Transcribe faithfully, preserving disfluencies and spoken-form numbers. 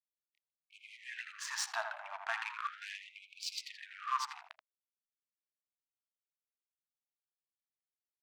He is insistent on your backing up, and he persisted in asking.